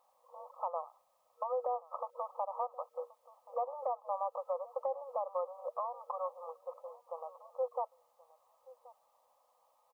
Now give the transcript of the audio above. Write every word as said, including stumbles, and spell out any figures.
این سلام، امید است خوب و سرحال باشید. در این برنامه گزارش داریم درباره آن گروه موسیقی سنتی که